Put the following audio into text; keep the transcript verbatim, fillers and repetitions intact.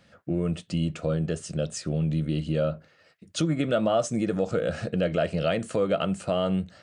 und die tollen Destinationen, die wir hier zugegebenermaßen jede Woche in der gleichen Reihenfolge anfahren.